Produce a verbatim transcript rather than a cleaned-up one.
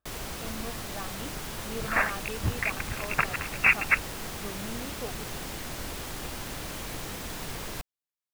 प्रमुख रानी निर्मलादेवी राठौर रहेको छ, जो मिनीको